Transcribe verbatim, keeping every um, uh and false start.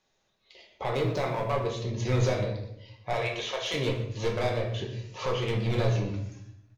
Pamiętam obawy z tym związane, ale i doświadczenie zebrane przy tworzeniu gimnazjum.